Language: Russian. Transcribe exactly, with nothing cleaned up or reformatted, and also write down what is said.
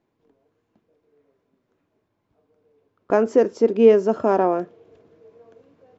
концерт сергея захарова